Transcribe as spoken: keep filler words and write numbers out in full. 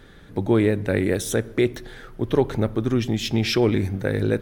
Pogoj je, da je vsaj pet otrok na podružnični šoli, da je le